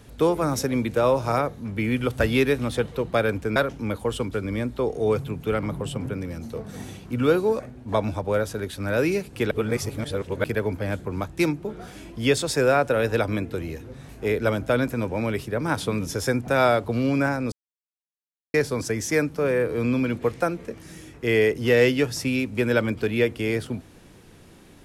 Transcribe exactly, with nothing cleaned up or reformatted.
Todos van a ser invitados a vivir los talleres, ¿no es cierto?, para entender mejor su emprendimiento o estructurar mejor su emprendimiento. Y luego vamos a poder seleccionar a diez que la Colegio quiere acompañar por más tiempo, y eso se da a través de las mentorías. Eh, lamentablemente no podemos elegir a más, son sesenta comunas, no sé, son seiscientos, es un número importante, eh, y a ellos sí viene la mentoría, que es un